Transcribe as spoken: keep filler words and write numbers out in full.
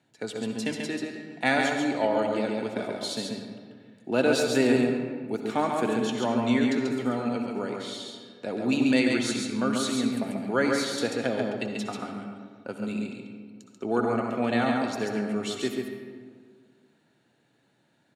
has been tempted as we are, yet without sin. Let us then, with confidence, draw near to the throne of grace, that we may receive mercy and find grace to help in time of need. The word I want to point out is there in verse fifty.